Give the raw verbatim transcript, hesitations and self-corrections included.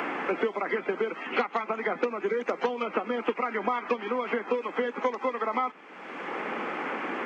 Desceu para receber, já faz a ligação na direita, bom lançamento para Nilmar, dominou, ajeitou no peito, colocou no gramado.